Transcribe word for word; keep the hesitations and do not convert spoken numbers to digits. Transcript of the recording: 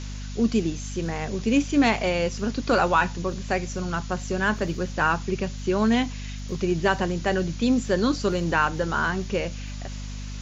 Utilissime, utilissime e soprattutto la whiteboard, sai che sono un'appassionata di questa applicazione utilizzata all'interno di Teams, non solo in D A D ma anche